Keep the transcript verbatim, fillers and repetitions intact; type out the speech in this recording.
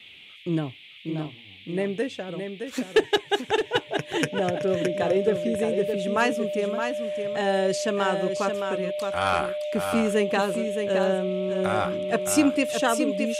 Não, não, não. Nem me deixaram. Nem me deixaram. Não, estou a brincar. Não, ainda fiz, ainda fiz mais um tema, mais um tema uh, chamado uh, Quatro Paredes, ah, que ah, fiz em casa. Fiz em casa. Um, ah, Apetecia-me ter fechado o disco